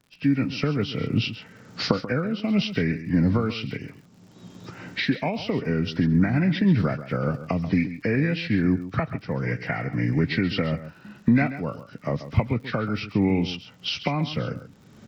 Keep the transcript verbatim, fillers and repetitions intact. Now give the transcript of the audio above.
student services for Arizona State University. She also is the managing director of the A S U Preparatory Academy, which is a network of public charter schools sponsored